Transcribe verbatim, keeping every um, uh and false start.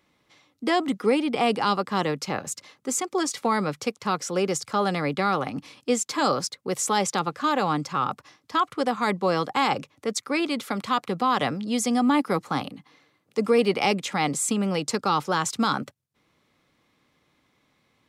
Dubbed grated egg avocado toast, the simplest form of TikTok's latest culinary darling is toast with sliced avocado on top, topped with a hard-boiled egg that's grated from top to bottom using a microplane. The grated egg trend seemingly took off last month,